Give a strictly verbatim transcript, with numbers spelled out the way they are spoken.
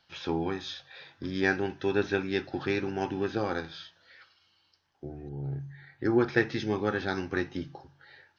pessoas e andam todas ali a correr uma ou duas horas. Eu o atletismo agora já não pratico,